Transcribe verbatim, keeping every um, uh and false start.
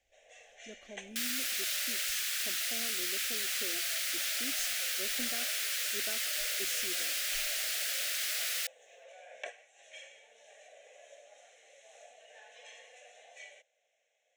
La commune de Spitz comprend les localités de Spitz, Reichenbach, Ibach et Siedel.